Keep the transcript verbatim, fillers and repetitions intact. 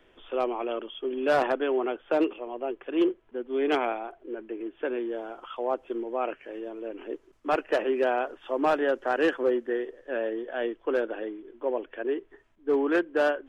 السلام على رسول الله هبين ونكسن رمضان كريم ددوينها ندقيسن يا خواتي المباركة أيام لينهاي مركا هيجا صوماليا تاريخ ويدي أي أي كل هذا هي قبل كني دولة